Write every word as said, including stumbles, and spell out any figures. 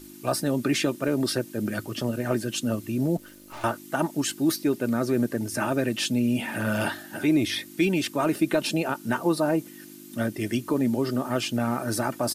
vlastne on prišiel prvému septembri ako člen realizačného tímu a tam už spustil ten, nazvieme ten záverečný uh, finish. finish kvalifikačný a naozaj uh, tie výkony možno až na zápas